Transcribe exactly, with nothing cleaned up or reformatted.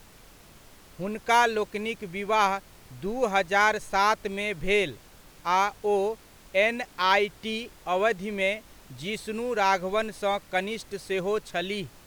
हुनका लोकनिक विवाह दू हजार सातमे भेल आ ओ एन आइ टी अवधिमे जिष्णु राघवनसँ कनिष्ठ सेहो छलीह।